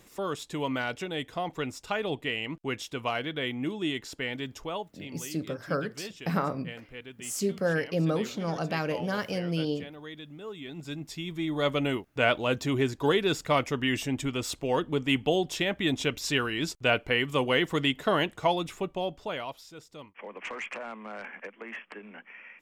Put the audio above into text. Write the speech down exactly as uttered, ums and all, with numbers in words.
first to imagine a conference title game, which divided a newly expanded twelve-team league super into hurt, divisions um, and pitted the super emotional about it, not in the generated millions in T V revenue. That led to his greatest contribution to the sport with the Bowl Championship Series that paved the way for the current college football playoff system. For the first time, uh, at least in